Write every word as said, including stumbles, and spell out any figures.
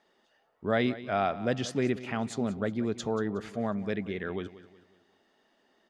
right? Uh, legislative counsel and regulatory reform litigator was